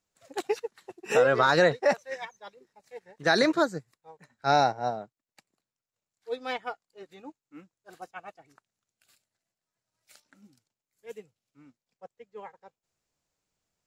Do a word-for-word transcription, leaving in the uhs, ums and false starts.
अरे भाग रहे जाली में फंसे। हाँ हाँ कोई मैं दिनू चल बचाना चाहिए। ए दिनू पत्ती जुगाड़ कर।